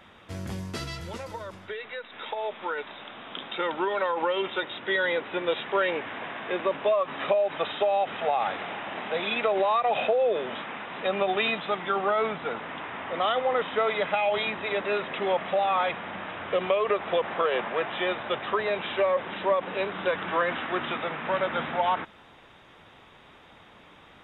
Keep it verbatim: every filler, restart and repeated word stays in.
One of our biggest culprits to ruin our roads experience in the spring is a bug called the sawfly. They eat a lot of holes in the leaves of your roses. And I want to show you how easy it is to apply imidacloprid, which is the tree and shrub insect drench, which is in front of this rock.